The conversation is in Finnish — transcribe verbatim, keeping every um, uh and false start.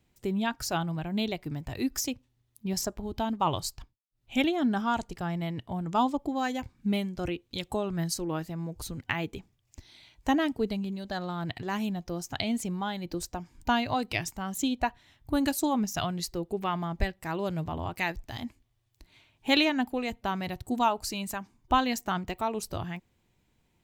jaksoa numero neljäkymmentäyksi, jossa puhutaan valosta. Heli-Anna Hartikainen on vauvakuvaaja, mentori ja kolmen suloisen muksun äiti. Tänään kuitenkin jutellaan lähinnä tuosta ensin mainitusta, tai oikeastaan siitä, kuinka Suomessa onnistuu kuvaamaan pelkkää luonnonvaloa käyttäen. Heli-Anna kuljettaa meidät kuvauksiinsa, paljastaa mitä kalustoa hän